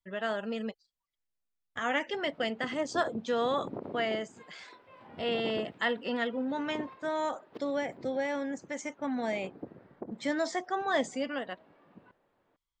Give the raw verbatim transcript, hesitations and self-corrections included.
volver a dormirme. Ahora que me cuentas eso, yo pues eh, al- en algún momento tuve, tuve una especie como de, yo no sé cómo decirlo, era